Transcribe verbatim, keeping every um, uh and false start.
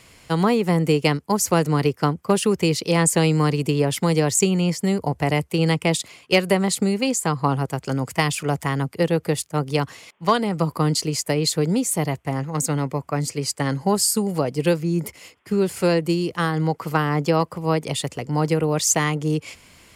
A mai vendégem Oswald Marika, Kossuth és Jászai Mari díjas magyar színésznő, operetténekes, érdemes művész, a Halhatatlanok Társulatának örökös tagja. Van-e bakancslista is, hogy mi szerepel azon a bakancslistán? Hosszú vagy rövid, külföldi álmok, vágyak, vagy esetleg magyarországi?